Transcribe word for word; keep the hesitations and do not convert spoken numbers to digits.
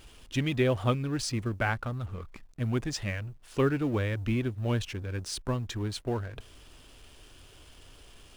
Jimmie Dale hung the receiver back on the hook, and with his hand flirted away a bead of moisture that had sprung to his forehead.